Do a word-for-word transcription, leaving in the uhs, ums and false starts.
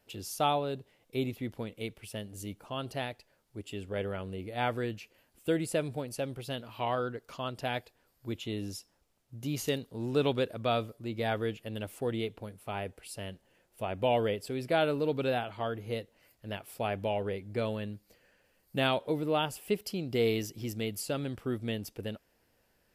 which is solid, eighty-three point eight percent Z contact, which is right around league average, thirty-seven point seven percent hard contact, which is decent, a little bit above league average, and then a forty-eight point five percent fly ball rate. So he's got a little bit of that hard hit and that fly ball rate going. Now, over the last fifteen days, he's made some improvements, but then